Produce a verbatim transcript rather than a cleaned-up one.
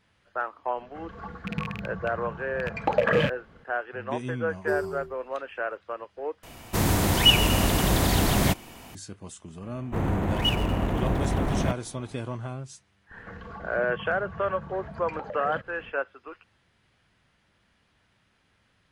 خان بود در واقع تغییر نام پیدا کرد و به عنوان شهرستان خود. سپاسگزارم. کدام قسمت شهرستان تهران هست؟ شهرستان خود با مساحت شصت و دو